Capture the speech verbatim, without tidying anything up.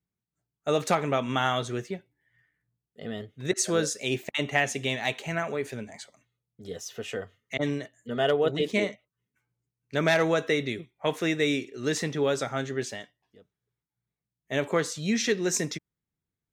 I love talking about MOUs with you. Amen. This was a fantastic game. I cannot wait for the next one. Yes, for sure. And no matter what they can't, do. No matter what they do, hopefully they listen to us one hundred percent. Yep. And of course, you should listen to